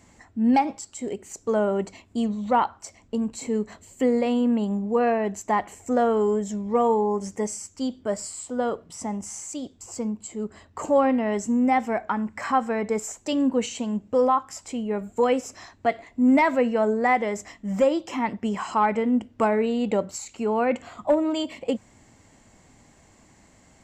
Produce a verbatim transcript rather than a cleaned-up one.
meant to explode, erupt into flaming words that flows, rolls the steepest slopes and seeps into corners never uncovered, distinguishing blocks to your voice, but never your letters. They can't be hardened, buried, obscured, only